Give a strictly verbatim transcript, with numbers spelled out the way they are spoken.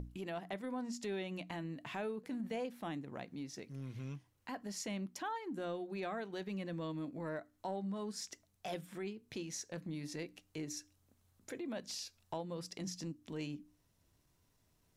you know, everyone's doing, and how can they find the right music? Mm-hmm. At the same time, though, we are living in a moment where almost every piece of music is pretty much almost instantly